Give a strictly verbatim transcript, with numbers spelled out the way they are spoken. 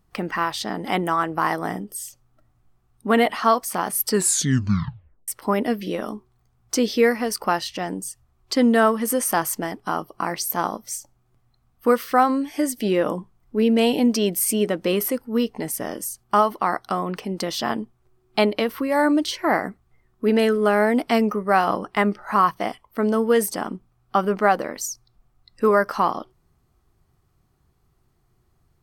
compassion, and nonviolence. When it helps us to see his point of view, to hear his questions, to know his assessment of ourselves. For from his view, we may indeed see the basic weaknesses of our own condition, and if we are mature, we may learn and grow and profit from the wisdom of the brothers who are called